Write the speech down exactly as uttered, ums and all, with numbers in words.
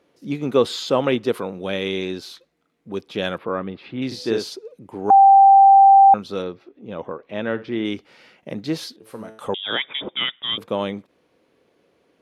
You can go so many different ways with Jennifer. I mean, she's just great in terms of, you know, her energy and just from a career of going